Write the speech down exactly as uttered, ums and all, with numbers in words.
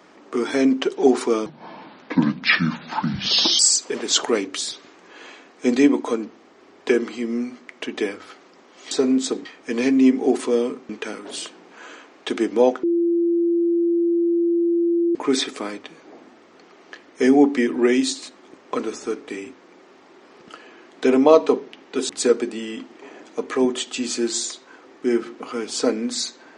were handed over to the chief priests and the scribes, and they will condemn him to death. Sons of, and hand him over to Gentiles to be mocked, crucified, and will be raised on the third day. Then the mother of the Zebedee approached Jesus with her sons